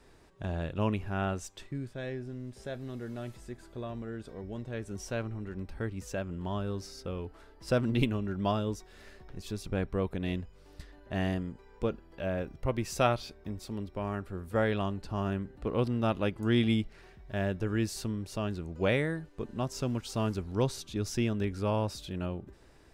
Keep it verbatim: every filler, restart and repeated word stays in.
Uh, it only has two thousand seven hundred ninety-six kilometers or one thousand seven hundred thirty-seven miles, so seventeen hundred miles. It's just about broken in. Um, but uh, probably sat in someone's barn for a very long time. But other than that, like really, uh, there is some signs of wear, but not so much signs of rust. You'll see on the exhaust, you know,